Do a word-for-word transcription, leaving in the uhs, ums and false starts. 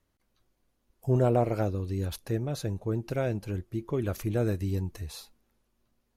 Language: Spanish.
Un alargado diastema se encuentra entre el pico y la fila de dientes.